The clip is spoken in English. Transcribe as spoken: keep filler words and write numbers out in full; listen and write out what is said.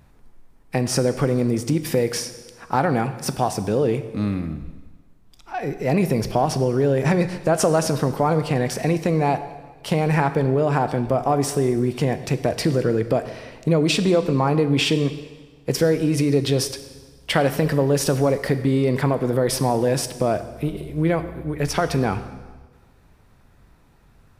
And so they're putting in these deep fakes. I don't know. It's a possibility. Mm. I, anything's possible, really. I mean, that's a lesson from quantum mechanics. Anything that can happen will happen, but obviously we can't take that too literally. But, you know, we should be open-minded. We shouldn't, it's very easy to just try to think of a list of what it could be and come up with a very small list, but we don't, it's hard to know.